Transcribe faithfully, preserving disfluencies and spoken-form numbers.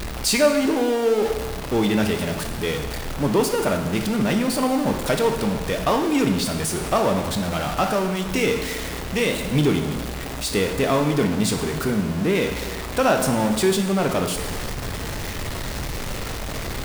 違う色を入れなきゃいけなくって、もうどうせだからデッキの内容そのものを変えちゃおうと思って青緑にしたんです。青は残しながら赤を抜いて、で緑にして、で青緑のに色で組んで、ただその中心となるカード